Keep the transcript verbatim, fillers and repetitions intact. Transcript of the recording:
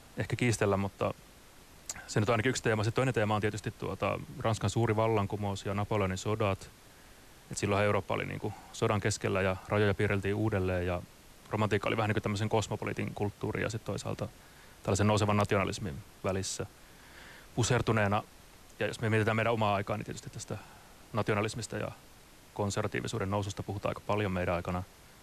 ehkä kiistellä, mutta se nyt on ainakin yksi teema. Se toinen teema on tietysti tuota, Ranskan suuri vallankumous ja Napoleonin sodat. Et silloin Eurooppa oli niin kuin sodan keskellä ja rajoja piirreltiin uudelleen ja romantiikka oli vähän niin kuin tämmöisen kosmopoliitin kulttuurin ja sitten toisaalta tällaisen nousevan nationalismin välissä pusertuneena. Ja jos me mietitään meidän omaa aikaa, niin tietysti tästä nationalismista ja konservatiivisuuden noususta puhutaan aika paljon meidän aikana.